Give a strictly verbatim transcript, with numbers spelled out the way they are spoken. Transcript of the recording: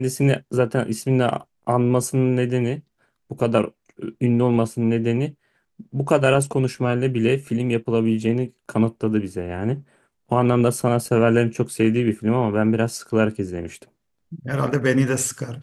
Kendisini zaten ismini anmasının nedeni, bu kadar ünlü olmasının nedeni, bu kadar az konuşmayla bile film yapılabileceğini kanıtladı bize yani. O anlamda sanatseverlerin çok sevdiği bir film ama ben biraz sıkılarak izlemiştim. Herhalde beni de sıkar.